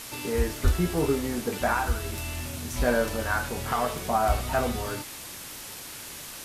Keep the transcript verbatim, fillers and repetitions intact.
is for people who use the battery instead of an actual power supply on a pedal board.